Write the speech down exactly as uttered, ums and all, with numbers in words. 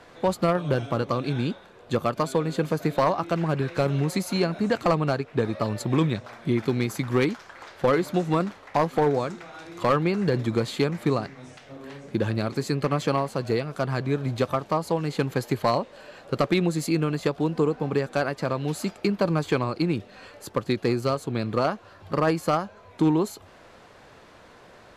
Posner, dan pada tahun ini, Jakarta Soul Nation Festival akan menghadirkan musisi yang tidak kalah menarik dari tahun sebelumnya, yaitu Macy Gray, Far East Movement, All for One, Carmen, dan juga Sean Villan. Tidak hanya artis internasional saja yang akan hadir di Jakarta Soul Nation Festival, tetapi musisi Indonesia pun turut memeriahkan acara musik internasional ini, seperti Teza Sumendra, Raisa, Tulus,